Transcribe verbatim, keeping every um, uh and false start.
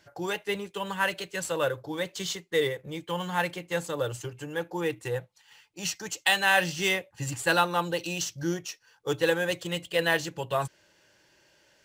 Kuvvet ve Newton'un hareket yasaları, kuvvet çeşitleri, Newton'un hareket yasaları, sürtünme kuvveti, iş güç enerji, fiziksel anlamda iş güç, öteleme ve kinetik enerji, potansiyel